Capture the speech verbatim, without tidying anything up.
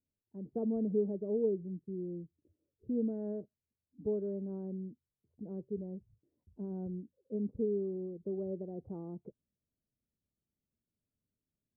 I'm someone who has always infused humor, bordering on snarkiness, um, into the way that I talk.